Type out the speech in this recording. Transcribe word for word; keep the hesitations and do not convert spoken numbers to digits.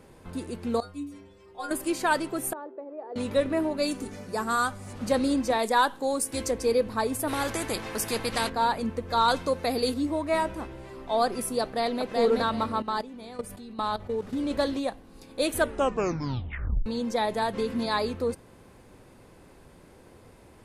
की इकलौती और उसकी शादी कुछ साल पहले अलीगढ़ में हो गई थी। यहाँ जमीन जायदाद को उसके चचेरे भाई संभालते थे। उसके पिता का इंतकाल तो पहले ही हो गया था और इसी अप्रैल में कोरोना महामारी ने उसकी मां को भी निगल लिया। एक सप्ताह पहले जमीन जायदाद देखने आई तो